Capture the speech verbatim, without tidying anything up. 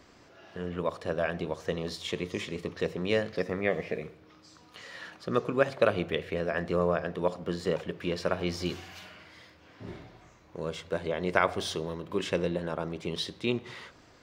الوقت هذا عندي وقت ثاني وزدت شريته شريته بثلاثمية ثلاثمية وعشرين. ثم كل واحد راه يبيع في هذا. عندي هو عنده وقت بزاف البياس راه يزيد واشبه يعني تعرفوا السومه، ما تقولش هذا اللي هنا راه مئتين وستين